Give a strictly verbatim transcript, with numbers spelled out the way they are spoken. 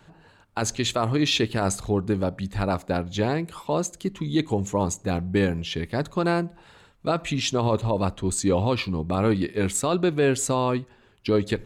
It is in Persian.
از کشورهای شکست خورده و بی‌طرف در جنگ خواست که توی یک کنفرانس در برن شرکت کنند و پیشنهادها و توصیه‌هاشون رو برای ارسال به ورسای، جایی که